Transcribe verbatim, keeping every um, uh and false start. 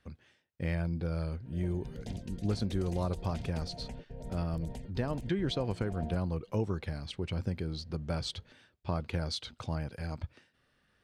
and uh, you listen to a lot of podcasts, um, down do yourself a favor and download Overcast, which I think is the best podcast client app.